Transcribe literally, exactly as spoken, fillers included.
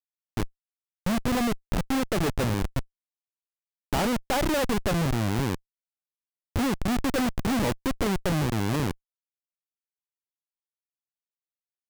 이 사람을 잘생겼다고 했잖아요. 나를 따르라고 했단 말이에요. 그럼 이 세상에 돈은 없었다고 했단 말이에요.